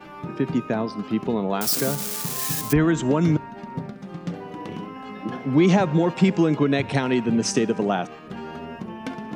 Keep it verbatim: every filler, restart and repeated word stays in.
fifty thousand people in Alaska. There is one. We have more people in Gwinnett County than the state of Alaska.